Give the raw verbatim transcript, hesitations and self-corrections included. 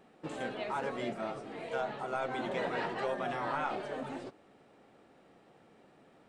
At Aviva that allowed me to get my, the job I now have.